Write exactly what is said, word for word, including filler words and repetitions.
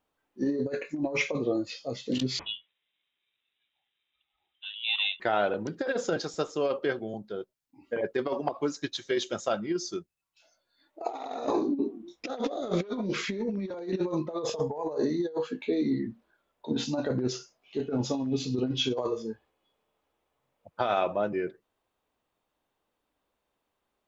e vai criando novos padrões. Acho que tem isso. Cara, muito interessante essa sua pergunta. É, teve alguma coisa que te fez pensar nisso? Ah, tava vendo um filme e aí levantaram essa bola aí, eu fiquei com isso na cabeça. Fiquei pensando nisso durante horas aí. Ah, maneiro.